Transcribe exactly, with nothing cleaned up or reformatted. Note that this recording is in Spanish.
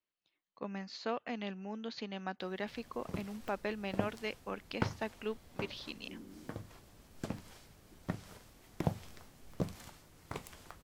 Comenzó en el mundo cinematográfico en un papel menor de Orquesta Club Virginia.